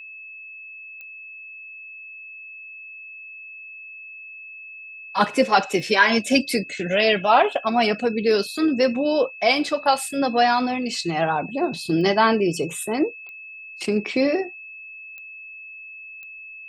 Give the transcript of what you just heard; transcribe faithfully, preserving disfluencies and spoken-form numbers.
Aktif aktif yani tek tük rare var ama yapabiliyorsun ve bu en çok aslında bayanların işine yarar biliyor musun? Neden diyeceksin? Çünkü